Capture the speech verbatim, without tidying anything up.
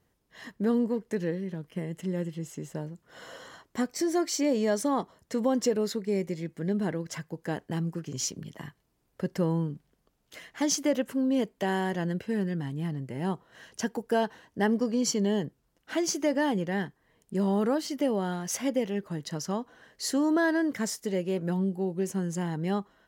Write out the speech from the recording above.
명곡들을 이렇게 들려드릴 수 있어서. 박춘석 씨에 이어서 두 번째로 소개해드릴 분은 바로 작곡가 남국인 씨입니다. 보통 한 시대를 풍미했다라는 표현을 많이 하는데요. 작곡가 남국인 씨는 한 시대가 아니라 여러 시대와 세대를 걸쳐서 수많은 가수들에게 명곡을 선사하며